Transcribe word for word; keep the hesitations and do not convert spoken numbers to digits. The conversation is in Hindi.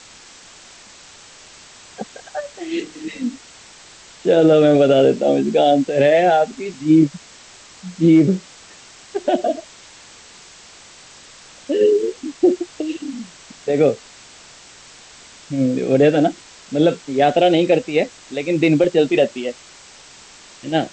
चलो मैं बता देता हूँ, इसका आंसर है आपकी जीभ। जीभ। देखो, हम्म, बढ़िया था ना। मतलब यात्रा नहीं करती है लेकिन दिन भर चलती रहती है है ना।